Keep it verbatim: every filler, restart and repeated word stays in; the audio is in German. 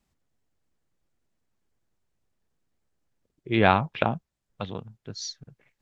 Ja, klar. Also das